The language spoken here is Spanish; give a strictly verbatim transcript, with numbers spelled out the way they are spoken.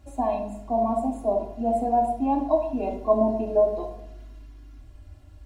Sainz como asesor y a Sebastián Ogier como piloto.